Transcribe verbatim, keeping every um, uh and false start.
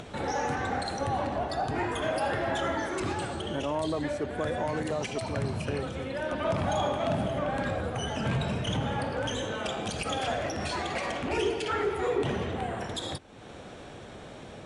And all of them should play, all of y'all should play the same thing.